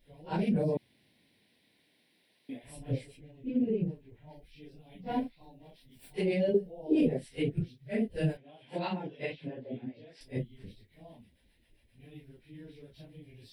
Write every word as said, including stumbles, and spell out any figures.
I know. Still, yes, it was better, far better than I expected.